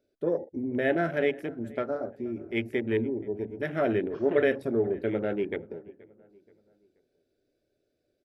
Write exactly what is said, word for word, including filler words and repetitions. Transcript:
तो मैं ना हर एक से पूछता था कि एक सेब ले लूं, वो कहते थे हाँ ले लो, वो बड़े अच्छे लोग होते हैं, मना नहीं करते।